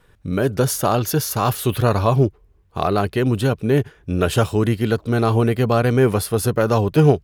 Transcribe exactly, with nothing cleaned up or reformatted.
میں دس سال سے صاف ستھرا رہا ہوں، حالانکہ مجھے اپنے نشہ خوری کی لت میں نہ ہونے کے بارے میں وسوسے پیدا ہوتے ہوں۔